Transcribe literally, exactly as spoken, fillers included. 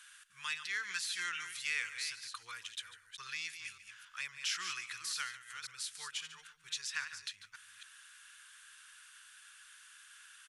My dear Monsieur Louvière, said the coadjutor, believe me, I am truly concerned for the misfortune which has happened to you.